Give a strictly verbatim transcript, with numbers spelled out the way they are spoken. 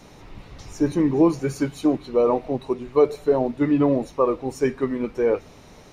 C'est une grosse déception qui va à l'encontre du vote fait en deux mille onze par le Conseil communautaire.